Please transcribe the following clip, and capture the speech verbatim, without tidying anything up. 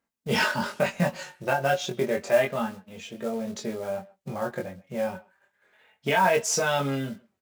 Yeah, that that should be their tagline. You should go into uh, marketing. Yeah, yeah. It's um,